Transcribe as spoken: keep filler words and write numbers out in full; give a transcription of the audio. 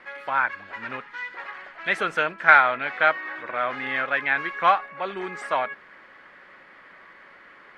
ฟาดเหมือนมนุษย์ในส่วนเสริมข่าวนะครับเรามีรายงานวิเคราะห์บอลลูนสอด